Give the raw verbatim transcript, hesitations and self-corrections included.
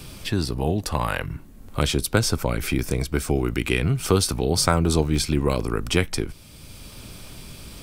of all time. I should specify a few things before we begin. First of all, sound is obviously rather objective.